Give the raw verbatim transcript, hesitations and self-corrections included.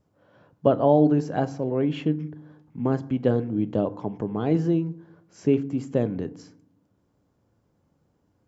But all this acceleration must be done without compromising safety standards.